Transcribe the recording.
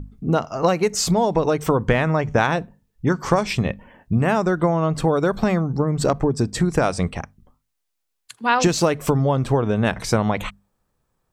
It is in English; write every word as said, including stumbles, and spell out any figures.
No, like, it's small, but like for a band like that, you're crushing it. Now they're going on tour. They're playing rooms upwards of two thousand cap. Wow. Just like from one tour to the next. And I'm like,